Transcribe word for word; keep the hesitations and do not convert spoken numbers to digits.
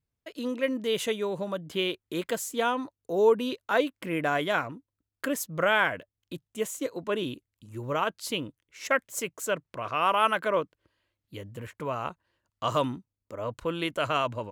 भारतइङ्ग्लेण्ड्देशयोः मध्ये एकस्याम् ओ D I क्रीडायां क्रिस् ब्राड् इत्यस्य उपरि युवराज् सिङ्घ् षट् सिक्सर् प्रहारान् अकरोत्, यद्दृष्ट्वा अहं प्रफुल्लितः अभवम्।